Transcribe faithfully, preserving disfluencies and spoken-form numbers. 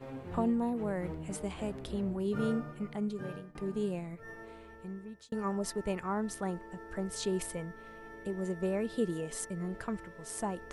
Upon my word, as the head came waving and undulating through the air, and reaching almost within arm's length of Prince Jason, it was a very hideous and uncomfortable sight.